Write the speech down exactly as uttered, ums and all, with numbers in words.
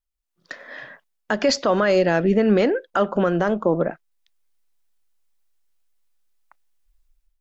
Aquest home era, evidentment, el comandant Cobra.